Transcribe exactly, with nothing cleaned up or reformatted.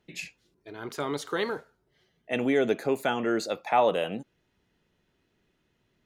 And I'm Thomas Kramer. And we are the co-founders of Paladin.